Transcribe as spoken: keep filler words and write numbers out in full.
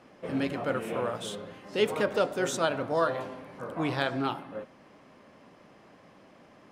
and make it better for us. They've kept up their side of the bargain. We have not.